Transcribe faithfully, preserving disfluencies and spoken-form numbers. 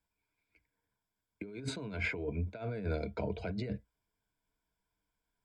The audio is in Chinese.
有一次呢，是我们单位呢搞团建，